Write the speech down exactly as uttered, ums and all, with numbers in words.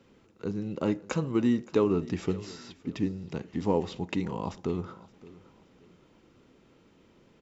as in I can't really tell the difference between like before I was smoking or after